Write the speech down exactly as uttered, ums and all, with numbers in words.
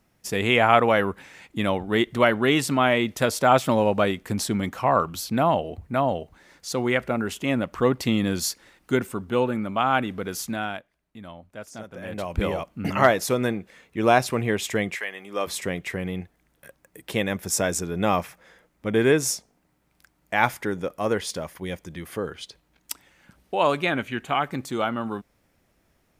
say, hey, how do I, you know, ra- do I raise my testosterone level by consuming carbs? No, no. So we have to understand that protein is good for building the body, but it's not, you know, that's not, not the, the end all pill. Be all. Mm-hmm. All right. So and then your last one here is strength training. You love strength training. Can't emphasize it enough, but it is after the other stuff we have to do first. Well, again, if you're talking to, I remember